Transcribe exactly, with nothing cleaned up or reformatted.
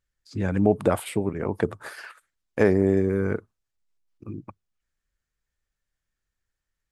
يعني مبدع في شغلي او كده. آه،